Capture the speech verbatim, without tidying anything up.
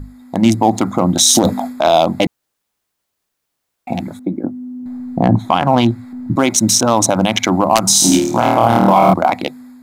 and these bolts are prone to slip uh, at hand or figure. And finally, brakes themselves have an extra rod sleeve right on the bottom bracket